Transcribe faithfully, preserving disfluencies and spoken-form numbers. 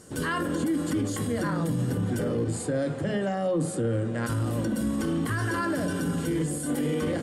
And you teach me how. Closer, closer now. And I'll kiss me.